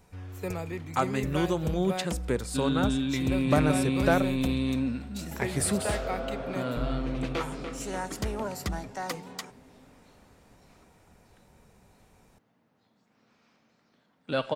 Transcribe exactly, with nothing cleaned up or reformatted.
A menudo muchas personas van a aceptar a Jesús.